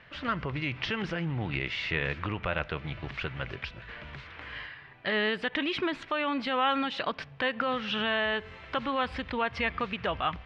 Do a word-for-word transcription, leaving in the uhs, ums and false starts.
Proszę nam powiedzieć, czym zajmuje się Grupa Ratowników Przedmedycznych? Zaczęliśmy swoją działalność od tego, że to była sytuacja covidowa.